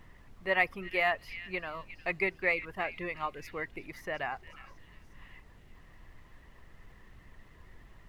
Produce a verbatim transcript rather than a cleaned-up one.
that I can get, you know, a good grade without doing all this work that you've set up.